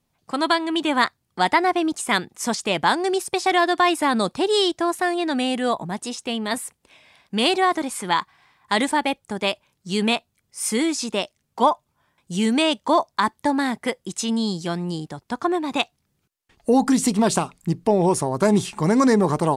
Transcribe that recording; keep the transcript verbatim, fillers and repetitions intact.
この番組では渡辺美希さん、そして番組スペシャルアドバイザーのテリー伊藤さんへのメールをお待ちしています。メールアドレスはアルファベットで夢、数字でご、夢ごアットマーク いちにーよんにードットコム まで。お送りしてきました日本放送渡辺美希ごねんごの夢を語ろ